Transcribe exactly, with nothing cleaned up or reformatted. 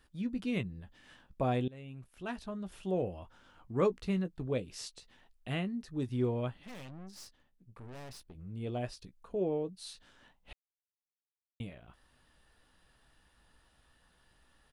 You begin by laying flat on the floor, roped in at the waist, and with your hands grasping the elastic cords here.